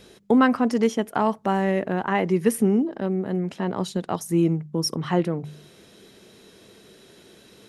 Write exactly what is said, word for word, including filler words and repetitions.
Und man konnte dich jetzt auch bei, äh, A R D Wissen, ähm, in 'nem kleinen Ausschnitt auch sehen, wo's um Haltung